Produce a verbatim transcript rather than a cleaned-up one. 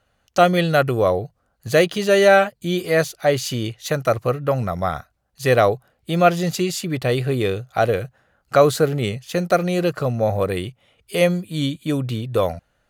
तामिलनाडुआव जायखिजाया इ.एस.आइ.सि. सेन्टारफोर दं नामा जेराव इमारजेनसि सिबिथाय होयो आरो गावसोरनि सेन्टारनि रोखोम महरै एम.इ.इउ.डी. दं?